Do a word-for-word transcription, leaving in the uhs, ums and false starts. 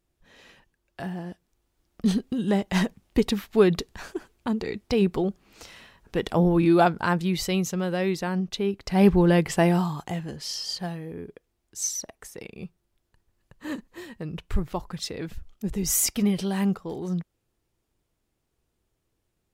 uh, le- bit of wood under a table. But, oh, you have, have you seen some of those antique table legs? They are ever so sexy and provocative with those skinny little ankles.